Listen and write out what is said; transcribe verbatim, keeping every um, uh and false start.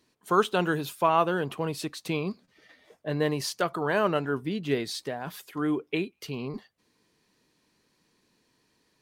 first under his father in twenty sixteen, and then he stuck around under V J's staff through eighteen.